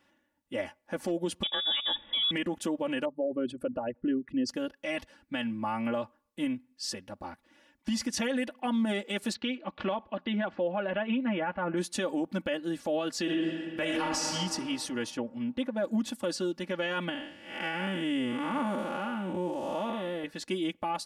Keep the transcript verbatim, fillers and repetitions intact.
ja, have fokus på midt oktober, netop hvor Virgil van Dijk blev knæskadet, at man mangler en centerback. Vi skal tale lidt om uh, F S G og Klopp og det her forhold. Er der en af jer, der har lyst til at åbne ballet i forhold til, hvad I har at sige til hele situationen? Det kan være utilfredshed, det kan være, at man, F S G ikke bare